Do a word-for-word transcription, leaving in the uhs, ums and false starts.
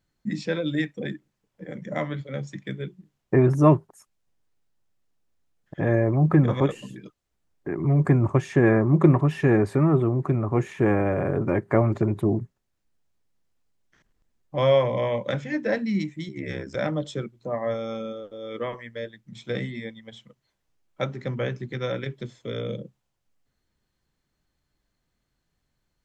في شلل ليه طيب؟ يعني اعمل في نفسي كده ليه؟ بالظبط. آه، ممكن يا نهار نخش ابيض. ممكن نخش ممكن نخش سينرز، وممكن نخش ذا اكاونتنت. اه اه، انا في حد قال لي في ذا اماتشر بتاع آه، رامي مالك، مش لاقي يعني، مش حد كان باعت لي كده، قلبت في